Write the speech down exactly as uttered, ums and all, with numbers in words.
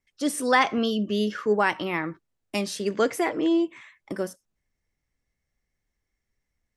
Just let me be who I am. And she looks at me and goes,